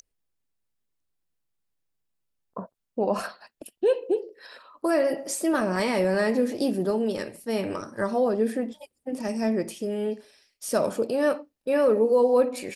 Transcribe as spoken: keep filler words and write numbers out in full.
我我感觉喜马拉雅原来就是一直都免费嘛，然后我就是最近才开始听小说，因为因为如果我只